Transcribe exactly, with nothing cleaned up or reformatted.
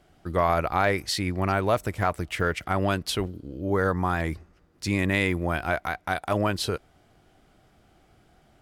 for God. I see, when I left the Catholic Church, I went to where my D N A went. I, I, I went to